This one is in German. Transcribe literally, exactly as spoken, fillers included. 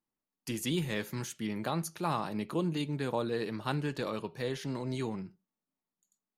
Die Seehäfen spielen ganz klar eine grundlegende Rolle im Handel der Europäischen Union.